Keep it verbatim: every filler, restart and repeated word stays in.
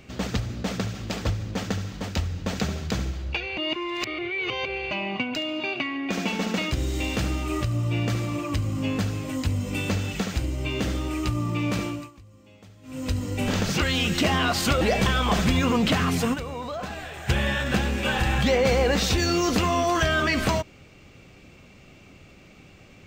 Yeah, I'm a feeling Casanova. Yeah, the shoes roll.